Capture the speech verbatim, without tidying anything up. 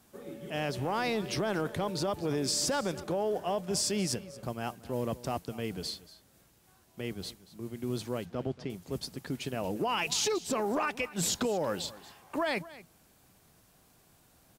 as Ryan Drenner comes up with his seventh goal of the season. Come out and throw it up top to Mavis. Mavis moving to his right, double team, flips it to Cuccinello. Wide, shoots a rocket and scores. Greg